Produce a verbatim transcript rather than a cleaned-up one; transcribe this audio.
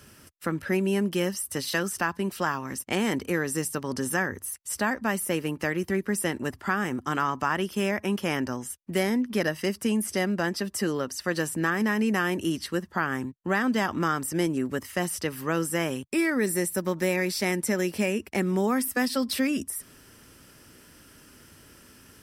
From premium gifts to show-stopping flowers and irresistible desserts, start by saving thirty-three percent with Prime on all body care and candles. Then get a fifteen-stem bunch of tulips for just nine ninety-nine each with Prime. Round out Mom's menu with festive rosé, irresistible berry chantilly cake, and more special treats.